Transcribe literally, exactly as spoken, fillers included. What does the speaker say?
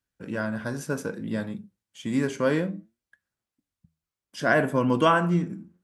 يعني حاسسها س يعني شديدة شوية. مش عارف، هو الموضوع عندي